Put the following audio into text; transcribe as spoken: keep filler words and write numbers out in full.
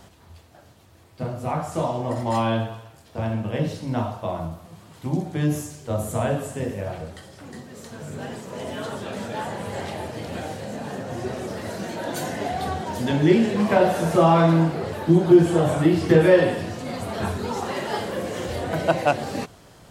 dann sagst du auch nochmal deinem rechten Nachbarn, du bist das Salz der Erde. Und dem linken kannst du sagen, du bist das Licht der Welt.